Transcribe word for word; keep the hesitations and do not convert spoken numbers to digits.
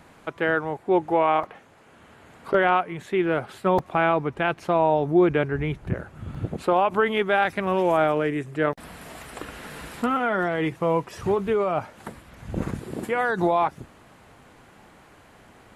out there, and we'll, we'll go out, clear out. You can see the snow pile, but that's all wood underneath there. So I'll bring you back in a little while, ladies and gentlemen. Alrighty, folks, we'll do a yard walk